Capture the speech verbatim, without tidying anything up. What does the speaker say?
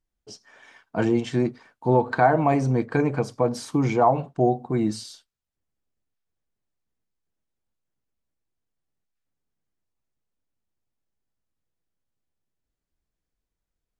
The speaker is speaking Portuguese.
A gente colocar mais mecânicas pode sujar um pouco isso.